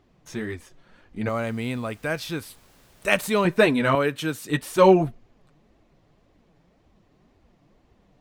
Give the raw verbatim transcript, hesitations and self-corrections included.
series. You know what I mean? Like, that's just, that's the only thing, you know? It just, it's so